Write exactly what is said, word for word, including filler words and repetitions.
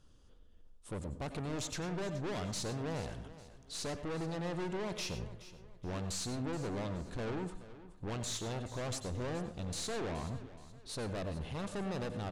For the Buccaneers turned at once and ran, separating in every direction. One seaward along the cove, one slant across the hill, and so on, so that in half a minute not